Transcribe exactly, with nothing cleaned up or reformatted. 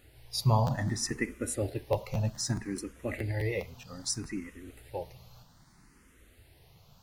Small andesitic basaltic volcanic centers of Quaternary age are associated with the fault.